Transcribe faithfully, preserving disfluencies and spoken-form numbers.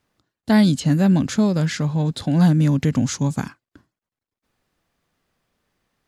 但是以前在 Montreal 的时候从来没有这种说法。